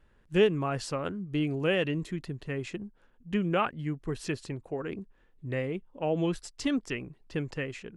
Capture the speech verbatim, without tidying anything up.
Then, my son, being led into temptation, do not you persist in courting, nay, almost tempting temptation.